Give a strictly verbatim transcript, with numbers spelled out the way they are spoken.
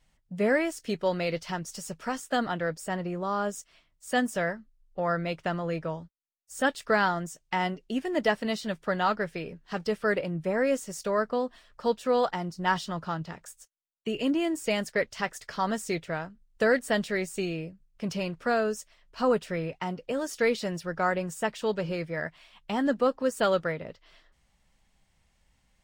Various people made attempts to suppress them under obscenity laws, censor, or make them illegal. Such grounds, and even the definition of pornography, have differed in various historical, cultural, and national contexts. The Indian Sanskrit text Kama Sutra, third century C E, contained prose, poetry, and illustrations regarding sexual behavior, and the book was celebrated